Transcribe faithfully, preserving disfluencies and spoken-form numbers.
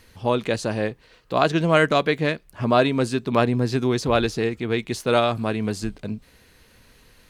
Hall کیسا ہے. تو آج کا جو ہمارا ٹاپک ہے ہماری مسجد تمہاری مسجد, وہ اس حوالے سے ہے کہ بھائی کس طرح ہماری مسجد